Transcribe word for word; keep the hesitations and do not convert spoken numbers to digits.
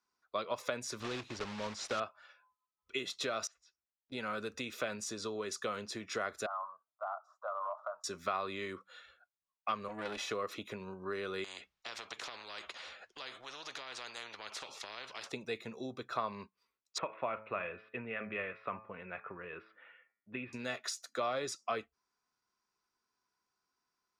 Like, offensively, he's a monster. It's just, you know, the defense is always going to drag down that stellar offensive value. I'm not really sure if he can really ever become like, like with all the guys I named in my top five, I think they can all become top five players in the N B A at some point in their careers. These next guys, I